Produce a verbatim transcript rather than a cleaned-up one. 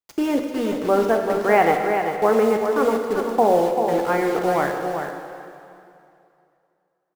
T N T blows up the granite, forming a tunnel to the coal and iron ore.